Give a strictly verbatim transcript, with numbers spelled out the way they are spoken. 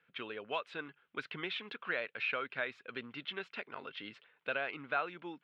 Julia Watson was commissioned to create a showcase of Indigenous technologies that are invaluable